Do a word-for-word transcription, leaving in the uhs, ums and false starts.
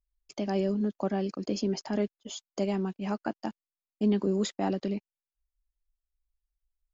ega ei jõudnud korralikult esimest harjutust tegemagi hakata, enne kui uus peale tuli.